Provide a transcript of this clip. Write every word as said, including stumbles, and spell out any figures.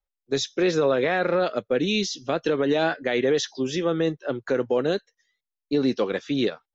Després de la guerra, a París va treballar gairebé exclusivament amb carbonet i litografia.